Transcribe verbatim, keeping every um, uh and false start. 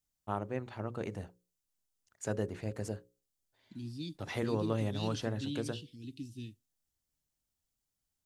عربية متحركة، ايه ده؟ تصدق دي فيها كذا. بالظبط، طب حلو فهي دي والله، يعني هو بتغير شارع عشان الطبيعي كذا. ماشي حواليك ازاي.